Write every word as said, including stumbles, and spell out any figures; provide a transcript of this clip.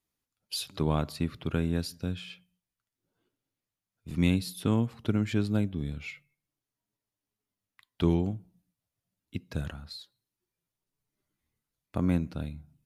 w sytuacji, w której jesteś, w miejscu, w którym się znajdujesz, tu i teraz. Pamiętaj,